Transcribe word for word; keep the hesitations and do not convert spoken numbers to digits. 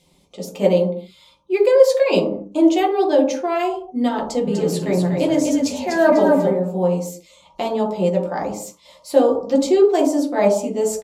Just kidding. You're going to scream. In general, though, try not to be a screamer. It is, it is terrible for your voice, and you'll pay the price. So the two places where I see this